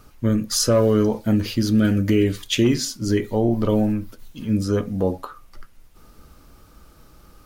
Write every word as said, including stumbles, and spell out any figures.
When Samuel and his men gave chase, they all drowned in the bog.